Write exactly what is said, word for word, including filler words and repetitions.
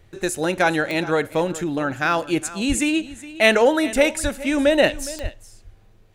this link on your Android phone to learn how. It's easy and only takes a few minutes.